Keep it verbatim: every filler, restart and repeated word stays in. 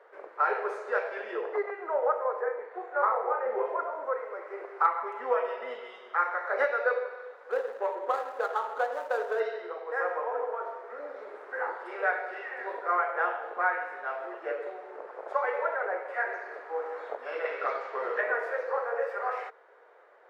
Aliposikia kilio, hakujua ni nini, akakanyaga basi kwa kupanda, akamkanyaga zaidi na kwa sababu kila kitu kawa damu pale zinavuja tu. So I went and I carried this boy. And I said, brother, let's rush.